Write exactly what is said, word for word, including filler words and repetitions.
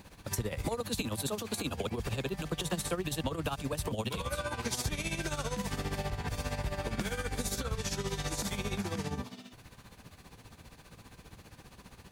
today. Moto Casino is a social casino board where prohibited. No purchase necessary. Visit moto dot U S for more details. Moto Casino. America's social casino.